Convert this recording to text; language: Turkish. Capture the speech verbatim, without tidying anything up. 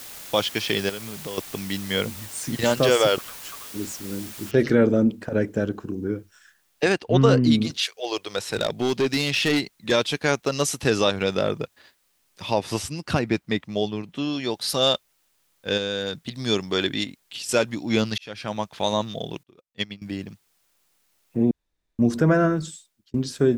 Başka şeylere mi dağıttım bilmiyorum. İnanca İstasyon verdim. resmen. Tekrardan karakter kuruluyor. Evet, o da Hmm. ilginç olurdu mesela. Bu dediğin şey gerçek hayatta nasıl tezahür ederdi? Hafızasını kaybetmek mi olurdu yoksa eee, bilmiyorum, böyle bir kişisel bir uyanış yaşamak falan mı olurdu? Emin değilim. Mu- Muhtemelen ikinci